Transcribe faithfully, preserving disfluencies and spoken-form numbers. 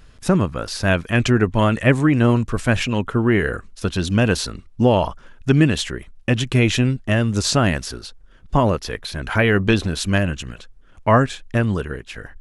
Some of us have entered upon every known professional career, such as medicine, law, the ministry, education and the sciences, politics and higher business management, art and literature.